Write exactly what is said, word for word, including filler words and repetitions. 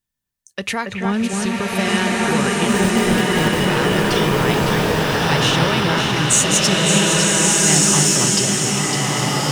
Attract, Attract one superfan for infinite time by showing up consistently and unwanted.